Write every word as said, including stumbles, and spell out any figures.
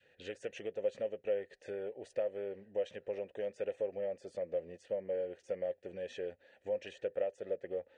że chce przygotować nowy projekt ustawy właśnie porządkujący, reformujący sądownictwo. My chcemy aktywnie się włączyć w te prace, dlatego